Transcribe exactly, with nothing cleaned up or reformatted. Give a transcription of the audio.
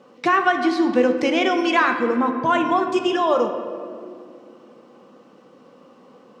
Cava Gesù per ottenere un miracolo, ma poi molti di loro